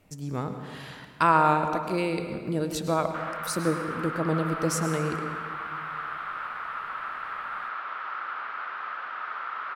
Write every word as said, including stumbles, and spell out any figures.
zdíma. A taky měli třeba v sobě do kamene vytesaný